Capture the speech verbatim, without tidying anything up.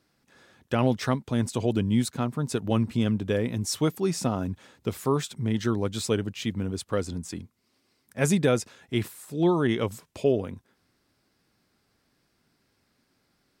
Donald Trump plans to hold a news conference at one p.m. today and swiftly sign the first major legislative achievement of his presidency. As he does, a flurry of polling